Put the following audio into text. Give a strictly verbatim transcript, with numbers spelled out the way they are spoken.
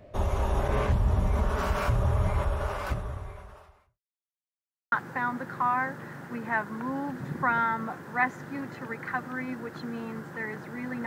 Not found the car. We have moved from rescue to recovery, which means there is really